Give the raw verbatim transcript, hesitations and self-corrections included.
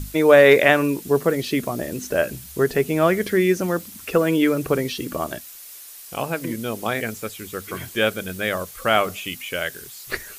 anyway, and we're putting sheep on it instead. We're taking all your trees and we're killing you and putting sheep on it. I'll have you know, my ancestors are from Devon and they are proud sheep shaggers.